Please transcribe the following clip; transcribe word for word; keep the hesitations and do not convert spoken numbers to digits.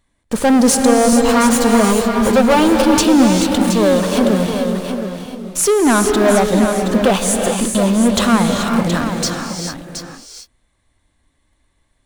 The thunderstorm passed away, but the rain continued to fall heavily. Soon after eleven, the guests at the inn retired for the night.